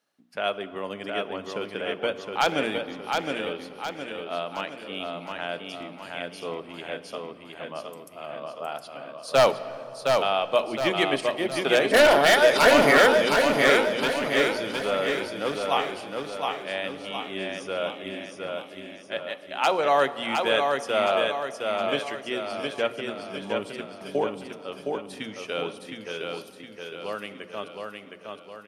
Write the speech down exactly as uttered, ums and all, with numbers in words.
Sadly, we're only going to get one show today, but I'm going to do. I'm going to. I'm going to. Uh, Mike King uh, had to cancel. He had so he had up uh, last minute. So, so, uh, but we do get Mister Gibbs today. Yeah, I'm here. I'm here. Mister Gibbs is, uh, is no slouch, no slouch, and he is. Uh, is. Uh, I would argue that Mister Gibbs is definitely the most important of two shows because learning the learning the learning.